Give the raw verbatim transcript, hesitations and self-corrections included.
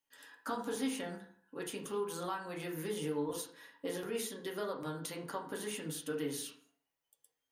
Composition, which includes the language of visuals, is a recent development in composition studies.